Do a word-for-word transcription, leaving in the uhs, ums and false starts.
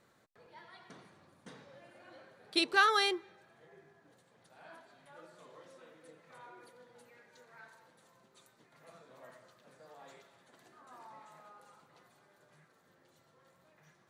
Keep going.